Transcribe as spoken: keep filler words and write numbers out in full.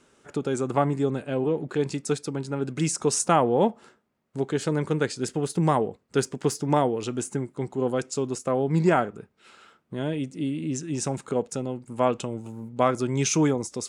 tutaj za dwa miliony euro ukręcić coś, co będzie nawet blisko stało w określonym kontekście. To jest po prostu mało. To jest po prostu mało, żeby z tym konkurować, co dostało miliardy. Nie? I, i, i są w kropce, no, walczą, bardzo niszując to